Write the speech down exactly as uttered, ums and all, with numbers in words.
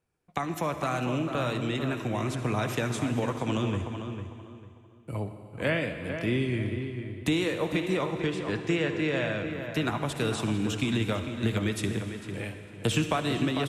Bange for, at der er nogen, der er med i den her konkurrence på live fjernsyn, hvor der kommer noget med. Jo, ja, ja, men det... det er, okay, det er okkupatisk. Det er, det, er, det er en arbejdsskade, som måske ligger, ligger med til det. Ja. Jeg synes bare, det... Men jeg,